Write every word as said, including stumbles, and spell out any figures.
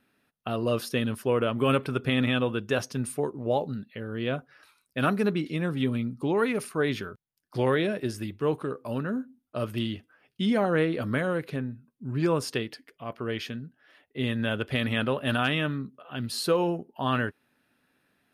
I love staying in Florida. I'm going up to the Panhandle, the Destin, Fort Walton area, and I'm going to be interviewing Gloria Frazier. Gloria is the broker owner of the E R A American real estate operation in uh, the Panhandle, and I am I'm so honored